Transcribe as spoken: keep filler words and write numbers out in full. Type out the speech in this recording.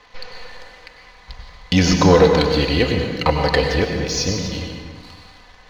Из города в деревню о многодетной семье.